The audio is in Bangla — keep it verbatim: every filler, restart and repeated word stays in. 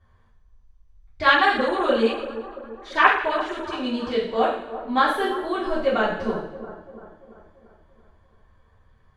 টানা দৌড়লে ষাট পঁয়ষট্টি মিনিটের পর মাসল পুল হতে বাধ্য।